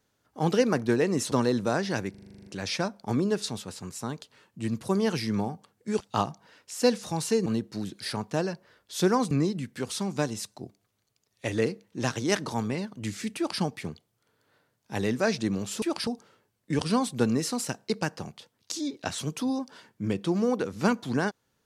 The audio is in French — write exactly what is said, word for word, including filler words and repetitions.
André Magdelaine est dans l'élevage avec l'achat, en mille neuf cent soixante-cinq, d'une première jument, Ur-A, celle française de son épouse Chantal, se lance née du pur sang Valesco. Elle est l'arrière-grand-mère du futur champion. À l'élevage des Monceaux, Urgence donne naissance à Épatante, qui, à son tour, met au monde vingt poulains